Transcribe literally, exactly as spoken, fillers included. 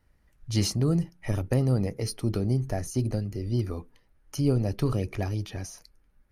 Ĝis nun Herbeno ne estu doninta signon de vivo; tio nature klariĝas.